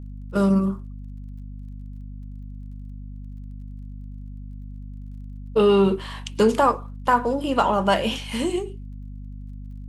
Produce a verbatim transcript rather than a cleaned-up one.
Ừ. Ừ, đúng, tao tao cũng hy vọng là vậy.